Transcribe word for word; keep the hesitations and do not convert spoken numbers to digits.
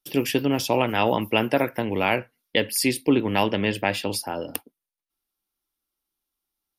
Construcció d'una sola nau amb planta rectangular i absis poligonal de més baixa alçada.